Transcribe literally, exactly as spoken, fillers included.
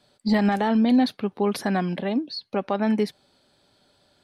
Generalment es propulsen amb rems, però poden disposar